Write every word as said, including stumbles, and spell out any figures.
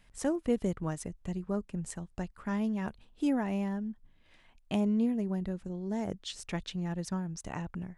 So vivid was it that he woke himself by crying out, "Here I am!" and nearly went over the ledge, stretching out his arms to Abner.